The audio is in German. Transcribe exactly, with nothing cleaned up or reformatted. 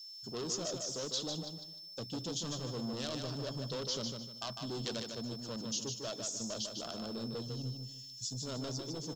größer als Deutschland. Da geht dann schon noch über mehr und da haben wir auch in Deutschland Ableger der Comic-Con. In Stuttgart ist zum Beispiel einer oder in Berlin. Das sind dann immer so